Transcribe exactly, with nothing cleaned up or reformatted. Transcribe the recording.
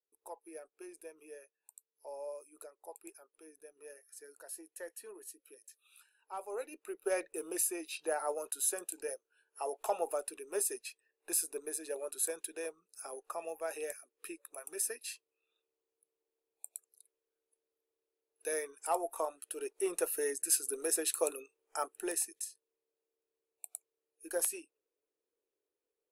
copy and paste them here, or you can copy and paste them here. So you can see thirteen recipients. I've already prepared a message that I want to send to them. I will come over to the message. This is the message I want to send to them. I will come over here and pick my message. Then I will come to the interface. This is the message column, and place it. You can see